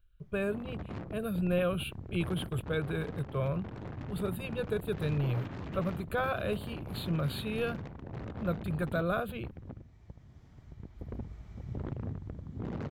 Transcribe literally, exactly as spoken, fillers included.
παίρνει ένας νέος είκοσι είκοσι πέντε ετών που θα δει μια τέτοια ταινία. Πραγματικά έχει σημασία να την καταλάβει